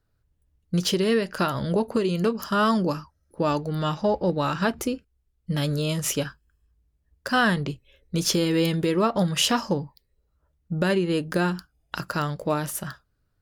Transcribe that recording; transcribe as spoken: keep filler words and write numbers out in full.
Nikireebeka ngu okurinda obuhangwa kwagumaho obwa hati na nyensya kandi nikyebemberwa omushaho barirega akankwasa.